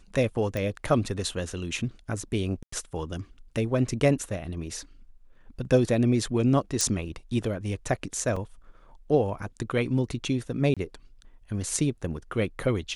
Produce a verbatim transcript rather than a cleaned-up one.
Therefore they had come to this resolution as being best for them. They went against their enemies. But those enemies were not dismayed either at the attack itself or at the great multitudes that made it, and received them with great courage.